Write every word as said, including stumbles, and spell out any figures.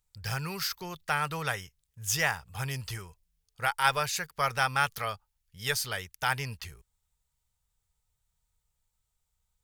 धनुषको ताँदोलाई ज्या भनिन्थ्यो र आवश्यक पर्दा मात्र यसलाई तानिन्थ्यो।